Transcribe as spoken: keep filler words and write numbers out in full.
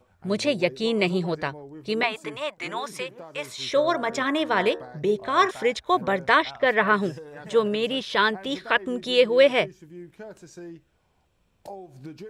मुझे यकीन नहीं होता कि मैं इतने दिनों से इस शोर मचाने वाले बेकार फ्रिज को बर्दाश्त कर रहा हूँ, जो मेरी शांति खत्म किए हुए है।